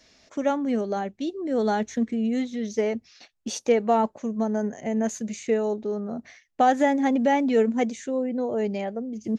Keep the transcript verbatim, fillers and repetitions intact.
kuramıyorlar, bilmiyorlar çünkü yüz yüze işte bağ kurmanın e, nasıl bir şey olduğunu. Bazen hani ben diyorum hadi şu oyunu oynayalım bizim